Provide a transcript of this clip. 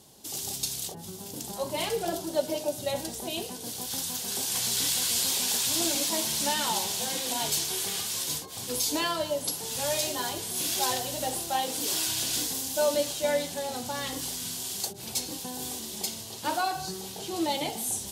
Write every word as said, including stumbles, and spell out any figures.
Okay, I'm going to put the pickle flavor steam. Mmm, you can smell, very nice. The smell is very nice, but a little bit spicy. So make sure you turn on the fan. About two minutes.